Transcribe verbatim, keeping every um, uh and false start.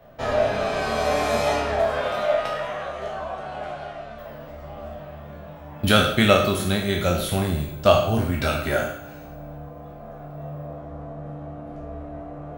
जद पिलातुस ने यह गल सुनी तां होर भी डर गया।